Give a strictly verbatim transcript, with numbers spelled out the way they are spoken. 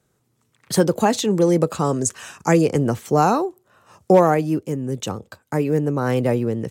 So the question really becomes, are you in the flow or are you in the junk? Are you in the mind? Are you in the